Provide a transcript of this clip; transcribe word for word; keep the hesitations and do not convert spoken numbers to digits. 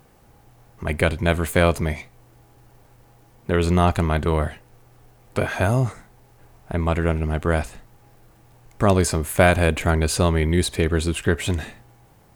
My gut had never failed me. There was a knock on my door. The hell? I muttered under my breath. Probably some fathead trying to sell me a newspaper subscription.